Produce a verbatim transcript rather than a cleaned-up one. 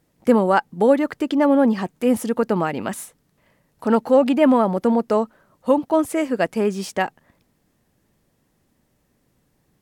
デモは暴力的なものに発展することもあります。この抗議デモはもともと香港政府が提示した